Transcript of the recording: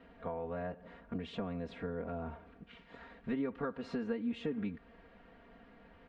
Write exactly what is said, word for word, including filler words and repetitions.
all that. I'm just showing this for uh, video purposes that you should be